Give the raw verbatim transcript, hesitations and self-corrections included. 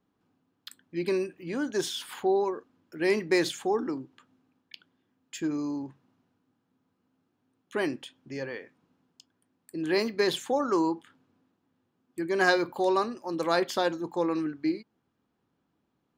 we can use this for range-based for loop to print the array. In range-based for loop, you're going to have a colon. On the right side of the colon will be